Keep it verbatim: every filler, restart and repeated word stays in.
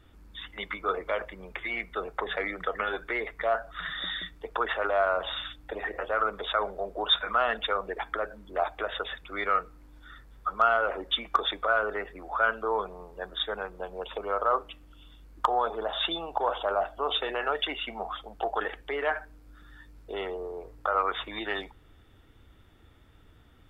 cien y pico de karting inscritos, después había un torneo de pesca, después a las tres de la tarde empezaba un concurso de mancha, donde las, pla- las plazas estuvieron armadas de chicos y padres dibujando en la mención del aniversario de Rauch. Como desde las cinco hasta las doce de la noche hicimos un poco la espera eh, para recibir el